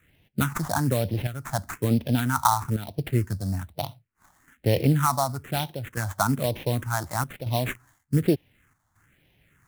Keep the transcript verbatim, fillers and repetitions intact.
macht sich ein deutlicher Rezeptbund in einer Aachener Apotheke bemerkbar. Der Inhaber beklagt, dass der Standortvorteil Ärztehaus mittels